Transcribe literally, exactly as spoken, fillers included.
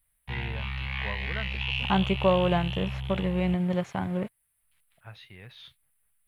Eh, anticoagulantes, ¿o cómo? Anticoagulantes, porque vienen de la sangre. Así es.